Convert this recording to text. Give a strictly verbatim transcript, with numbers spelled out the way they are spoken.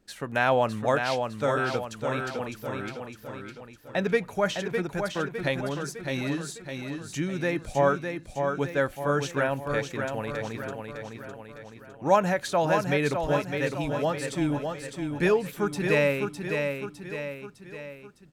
from now on from March now on third of twenty twenty-three. And the big question the big for the question Pittsburgh Penguins is, is do they part, they part with their first round pick in twenty twenty-three? Ron Hextall has made it a point that he wants to build for today.